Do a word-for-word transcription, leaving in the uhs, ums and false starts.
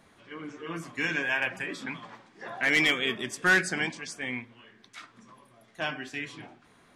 It was it was good at adaptation. I mean, it, it, it spurred some interesting conversation.